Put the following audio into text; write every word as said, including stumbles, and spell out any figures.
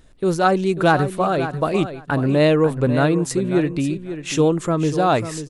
He was highly gratified by it, and an air of benign severity shone from his eyes.